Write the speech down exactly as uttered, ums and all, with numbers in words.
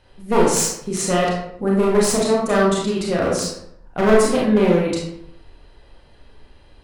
"This," he said, when they were settled down to details, "I want to get married."